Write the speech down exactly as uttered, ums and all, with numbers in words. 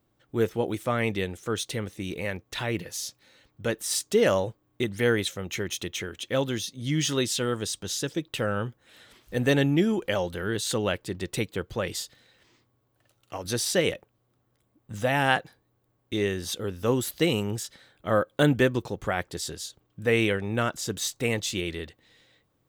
with what we find in First Timothy and Titus. But still, it varies from church to church. Elders usually serve a specific term, and then a new elder is selected to take their place. I'll just say it. That is, or those things are unbiblical practices. They are not substantiated